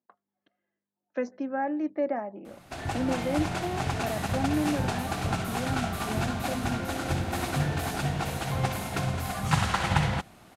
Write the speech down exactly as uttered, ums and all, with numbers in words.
Festival literario, un evento para conmemorar el Día Mundial del Libro.